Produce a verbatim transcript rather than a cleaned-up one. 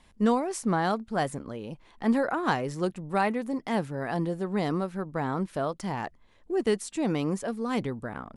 Nora smiled pleasantly, and her eyes looked brighter than ever under the rim of her brown felt hat, with its trimmings of lighter brown.